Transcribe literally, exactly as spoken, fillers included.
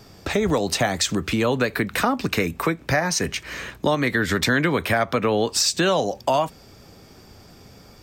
payroll tax repeal that could complicate quick passage. Lawmakers return to a Capitol still off